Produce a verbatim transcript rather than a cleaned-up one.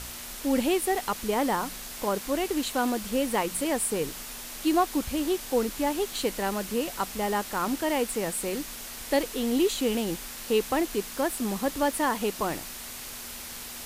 पुढे जर आपल्याला कॉर्पोरेट विश्वामध्ये जायचे असेल किंवा कुठेही कोणत्याही क्षेत्रामध्ये आपल्याला काम करायचे असेल तर इंग्लिश येणे हे पण तितकंच महत्त्वाचं आहे पण